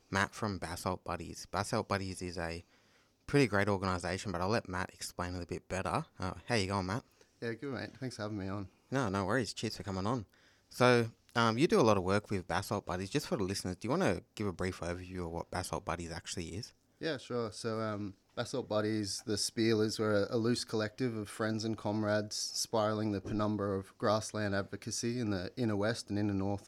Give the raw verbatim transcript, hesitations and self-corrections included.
Matt from Basalt Buddies. Basalt Buddies is a pretty great organisation, but I'll let Matt explain it a bit better. Uh, how you going, Matt? Yeah, good, mate. Thanks for having me on. No, no worries. Cheers for coming on. So um, you do a lot of work with Basalt Buddies. Just for the listeners, do you want to give a brief overview of what Basalt Buddies actually is? Yeah, sure. So um, Basalt Buddies, the spiel is we're a, a loose collective of friends and comrades spiralling the penumbra of grassland advocacy in the inner west and inner north